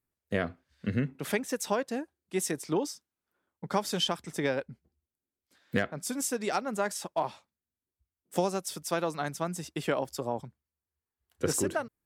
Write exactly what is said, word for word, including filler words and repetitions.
Ja. Mhm. Du fängst jetzt heute, gehst jetzt los und kaufst dir eine Schachtel Zigaretten. Ja. Dann zündest du die an und sagst, oh, Vorsatz für zwanzig einundzwanzig, ich höre auf zu rauchen. Das, das sind dann